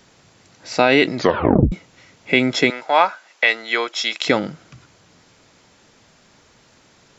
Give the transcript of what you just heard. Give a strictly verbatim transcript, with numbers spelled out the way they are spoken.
Said Zahari, Heng Cheng Hwa, and Yeo Chee Kiong.